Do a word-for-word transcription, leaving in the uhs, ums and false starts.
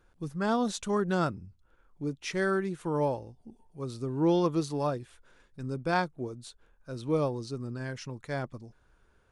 with malice toward none, with charity for all, was the rule of his life in the backwoods as well as in the national capital.